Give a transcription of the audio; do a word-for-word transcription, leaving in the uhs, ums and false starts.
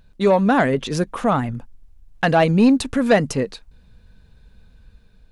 Your marriage is a crime, and I mean to prevent it.